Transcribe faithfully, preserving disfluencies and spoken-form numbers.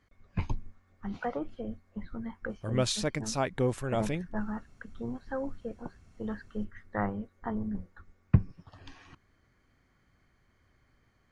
Al parecer, es una especialización or must second sight go for nothing? Para excavar pequeños agujeros de los que extraer alimento.